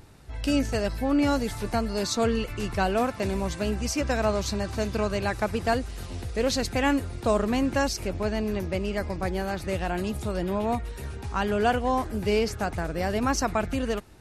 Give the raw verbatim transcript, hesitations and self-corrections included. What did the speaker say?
quince de junio, disfrutando de sol y calor. Tenemos veintisiete grados en el centro de la capital, pero se esperan tormentas que pueden venir acompañadas de granizo de nuevo a lo largo de esta tarde. Además, a partir de